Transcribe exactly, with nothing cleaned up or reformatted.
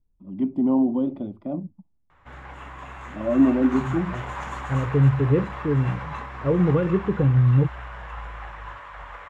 لو جبت مية موبايل كانت كام؟ او اول موبايل جبته؟ انا كنت جبت ال- اول موبايل جبته كان نوكيا.